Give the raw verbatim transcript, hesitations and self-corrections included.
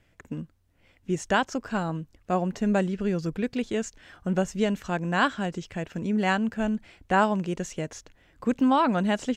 Wie es dazu kam, warum Tim Balibrio so glücklich ist und was wir in Fragen Nachhaltigkeit von ihm lernen können, darum geht es jetzt. Guten Morgen und herzlich